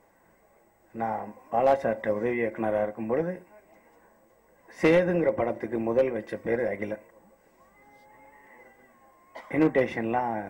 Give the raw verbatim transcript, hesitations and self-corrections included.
நான் பாலா சார்ட்ட உதவி இயக்குனராக இருக்கும் பொழுது சேதுங்கிற படத்துக்கு முதல் வச்ச பேர் அகிலன். இன்விடேஷன்லாம்